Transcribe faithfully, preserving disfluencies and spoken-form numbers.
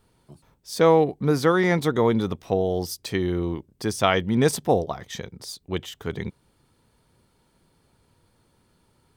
So Missourians are going to the polls to decide municipal elections, which could include